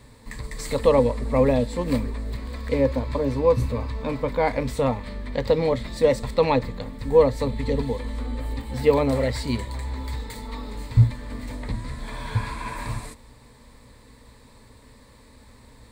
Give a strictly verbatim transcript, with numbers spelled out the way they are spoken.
с которого управляют судном, и это производство эм пэ ка эм эс а. Это может связь автоматика, город Санкт-Петербург, сделано в России.